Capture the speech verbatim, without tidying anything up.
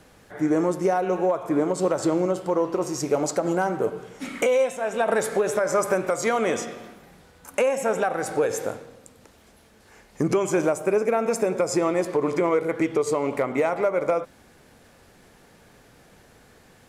Activemos diálogo, activemos oración unos por otros y sigamos caminando. Esa es la respuesta a esas tentaciones. Esa es la respuesta. Entonces, las tres grandes tentaciones, por última vez repito, son cambiar la verdad